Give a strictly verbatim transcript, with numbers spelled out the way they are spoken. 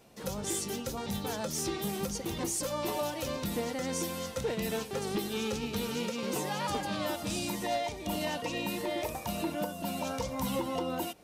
Consigo más, se casó por interés, pero no es feliz. Ella vive, ella vive con otro amor.